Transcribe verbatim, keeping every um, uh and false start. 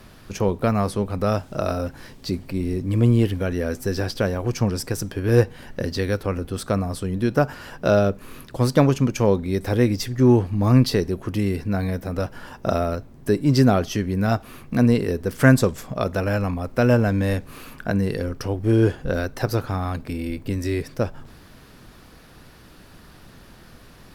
저 가나서 간다 지기 니머니 링가리아 제자스타 야고총르스 캐스 페베 제가 돌려도스 가나서 인도다 어 콘스장부 좀 저기 다르게 집주 망체데 구리 나게 단다 어 the original 주비나 아니 the friends of Dalai Lama Dalai Lama 아니 조부 탑사칸기 긴지 다